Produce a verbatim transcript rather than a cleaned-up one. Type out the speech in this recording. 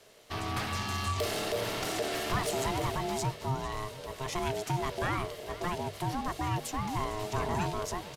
Ouais, c'est ça la bonne musique pour euh, le prochain invité, notre père. Notre père, il est toujours notre père actuel, euh, John Ray, pour ça.